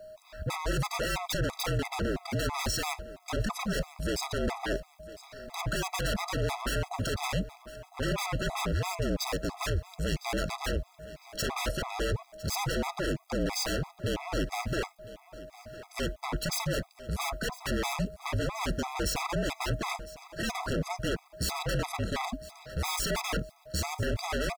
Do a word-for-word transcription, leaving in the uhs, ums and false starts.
Và đây là cái cho được trong đạo đủ của người Malaysia với các phát biểu về gia đình đạo đủ. Thống kê hai nghìn ba trăm năm mươi năm cho thấy, liên bang có khoảng ba nghìn trẻ tử vong vì tai nạn giao thông. Trên hai phần tư, gia đình đạo đủ từ mười sáu đến mười tám tuổi. Việc tổ chức sát hạch và cấp hành lái với người từ mười sáu đến mười tám tuổi, điều khiển phương tiện do bên được phân phối và xe đạp do vốn hai lớp